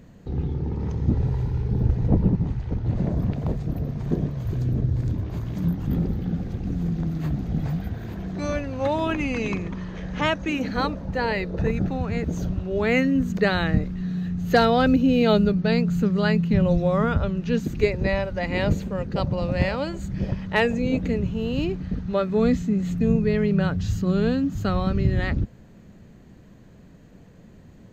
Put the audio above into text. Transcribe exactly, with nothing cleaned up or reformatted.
Good morning. Happy hump day, people. It's Wednesday. So I'm here on the banks of Lake Illawarra. I'm just getting out of the house for a couple of hours. As you can hear, my voice is still very much slurred, so I'm in an act